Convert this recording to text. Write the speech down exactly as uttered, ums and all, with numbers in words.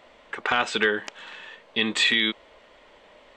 capacitor into